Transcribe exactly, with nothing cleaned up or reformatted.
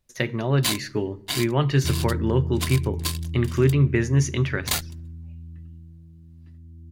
Technology School, we want to support local people, including business interests.